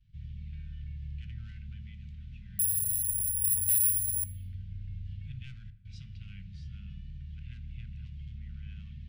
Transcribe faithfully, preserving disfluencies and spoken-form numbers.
Getting around in my maiden wheelchair is endeavor sometimes, uh, but having him help pull me around